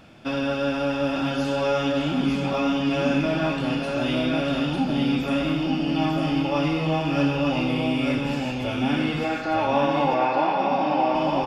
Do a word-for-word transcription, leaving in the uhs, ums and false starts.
أزواجهم وما ملكت أيمانهم فإنهم غير ملومين فمن ابتغى